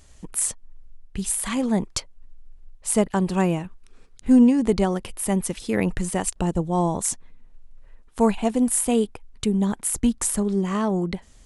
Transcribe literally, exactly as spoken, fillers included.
"Be silent," said Andrea, who knew the delicate sense of hearing possessed by the walls. "For heaven's sake, do not speak so loud."